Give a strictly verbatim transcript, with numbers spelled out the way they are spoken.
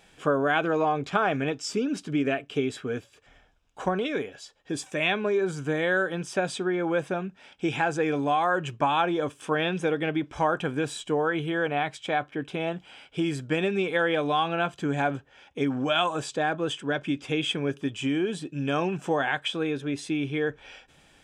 for a rather long time. And it seems to be that case with Cornelius. His family is there in Caesarea with him. He has a large body of friends that are going to be part of this story here in Acts chapter ten. He's been in the area long enough to have a well-established reputation with the Jews, known for actually, as we see here,